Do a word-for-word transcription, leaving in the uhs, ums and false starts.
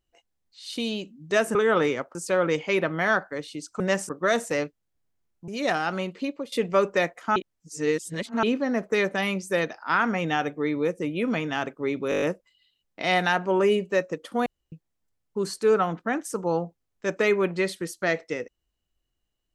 she doesn't clearly necessarily hate America. She's progressive. Yeah, I mean, people should vote their consciences, even if there are things that I may not agree with or you may not agree with. And I believe that the twenty who stood on principle, that they were disrespected.